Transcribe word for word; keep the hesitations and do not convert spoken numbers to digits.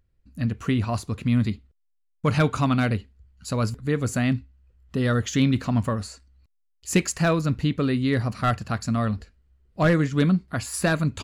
in the pre-hospital community. But how common are they? So as Viv was saying, they are extremely common for us. six thousand people a year have heart attacks in Ireland. Irish women are seven